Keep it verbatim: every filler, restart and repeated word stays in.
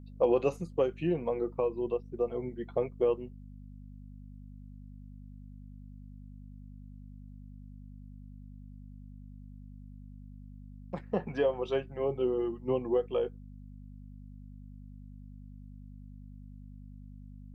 Aber das ist bei vielen Mangaka so, dass sie dann irgendwie krank werden. Die haben wahrscheinlich nur, eine, nur ein Work-Life.